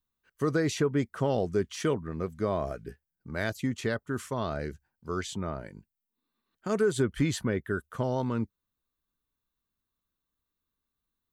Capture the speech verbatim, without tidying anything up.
for they shall be called the children of God. Matthew chapter five, verse nine. How does a peacemaker calm and